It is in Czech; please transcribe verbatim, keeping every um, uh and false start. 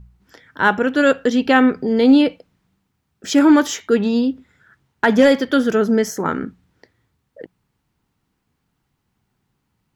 A proto říkám, není všeho moc škodí a dělejte to s rozmyslem.